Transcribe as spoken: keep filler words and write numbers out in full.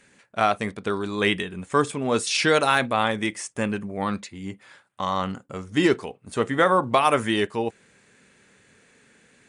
uh, things, but they're related. And the first one was, should I buy the extended warranty on a vehicle? And so if you've ever bought a vehicle,